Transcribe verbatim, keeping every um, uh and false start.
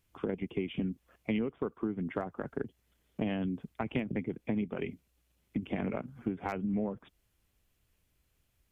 for education, and you look for a proven track record. And I can't think of anybody in Canada who's had more